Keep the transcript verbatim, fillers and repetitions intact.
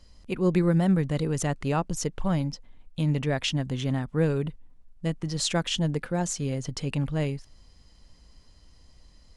It will be remembered that it was at the opposite point, in the direction of the Genappe road, that the destruction of the cuirassiers had taken place.